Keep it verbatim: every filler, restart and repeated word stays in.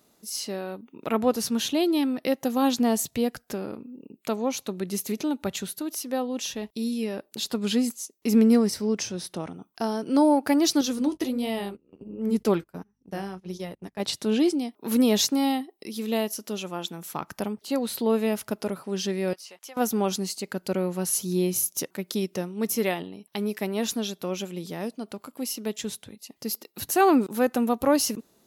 Работа с мышлением — это важный аспект того, чтобы действительно почувствовать себя лучше и чтобы жизнь изменилась в лучшую сторону. Но, конечно же, внутреннее не только да, влияет на качество жизни. Внешнее является тоже важным фактором. Те условия, в которых вы живете, те возможности, которые у вас есть, какие-то материальные, они, конечно же, тоже влияют на то, как вы себя чувствуете. То есть в целом в этом вопросе